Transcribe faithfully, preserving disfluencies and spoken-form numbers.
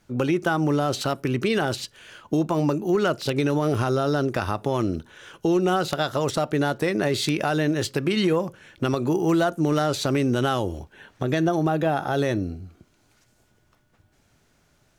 Balita mula sa Pilipinas upang mag-ulat sa ginawang halalan kahapon. Una sa kakausapin natin ay si Allen Estebillo na mag-uulat mula sa Mindanao. Magandang umaga, Allen.